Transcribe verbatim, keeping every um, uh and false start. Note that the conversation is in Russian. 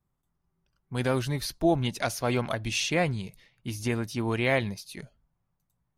Мы должны вспомнить о своем обещании и сделать его реальностью.